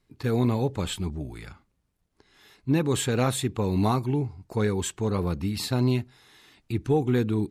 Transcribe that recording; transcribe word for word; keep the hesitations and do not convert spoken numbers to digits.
te ona opasno buja. Nebo se rasipa u maglu koja usporava disanje i pogledu